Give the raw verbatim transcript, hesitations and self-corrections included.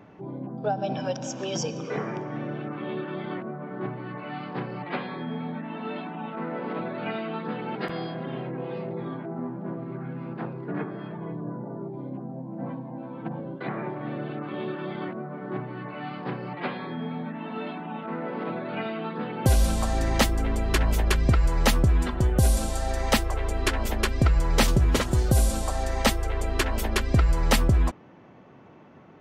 Robin Hood's Music Group.